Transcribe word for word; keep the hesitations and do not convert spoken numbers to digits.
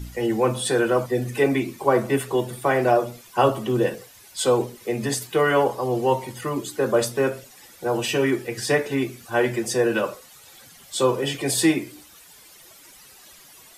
and you want to set it up, then it can be quite difficult to find out how to do that. So in this tutorial, I will walk you through step by step, and I will show you exactly how you can set it up. So as you can see,